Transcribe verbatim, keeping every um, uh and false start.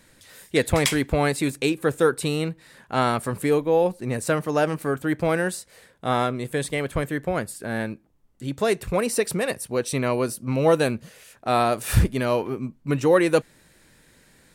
He had twenty-three points. He was eight for thirteen uh, from field goal, and he had seven for eleven for three-pointers. Um, he finished the game with twenty-three points, and he played twenty-six minutes, which, you know, was more than, uh, you know, majority of the